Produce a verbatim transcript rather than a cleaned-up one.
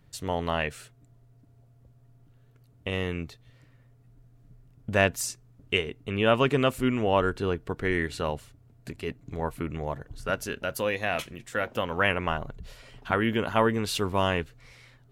small knife. And that's it. And you have like enough food and water to like prepare yourself to get more food and water. So that's it. That's all you have. And you're trapped on a random island. How are you gonna how are you gonna survive